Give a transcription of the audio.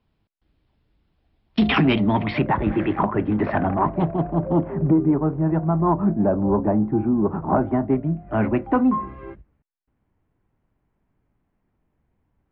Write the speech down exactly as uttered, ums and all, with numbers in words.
Qui cruellement vous séparez bébé crocodile de sa maman. Bébé revient vers maman. L'amour gagne toujours. Reviens, baby. Un jouet de Tommy.